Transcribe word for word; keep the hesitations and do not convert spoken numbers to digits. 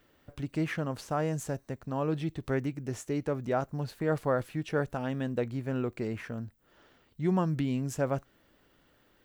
application of science and technology to predict the state of the atmosphere for a future time and a given location. Human beings have a